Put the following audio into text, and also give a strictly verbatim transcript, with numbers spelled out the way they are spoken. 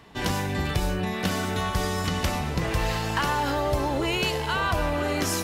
I hope we always